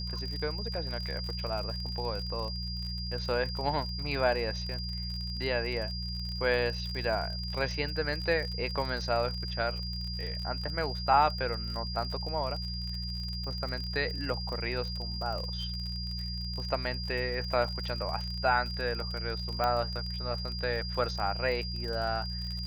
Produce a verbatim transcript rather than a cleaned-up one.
específico de música, sino que escucho la verdad es que un poco de todo. Eso es como mi variación día a día. Pues mira, recientemente he comenzado a escuchar, eh, antes me gustaba, pero no tanto como ahora, justamente los corridos tumbados. Justamente he estado escuchando bastante de los corridos tumbados, he estado escuchando bastante Fuerza Régida,